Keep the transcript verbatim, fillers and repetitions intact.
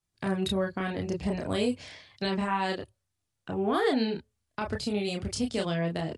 um, to work on independently. And I've had a one opportunity in particular that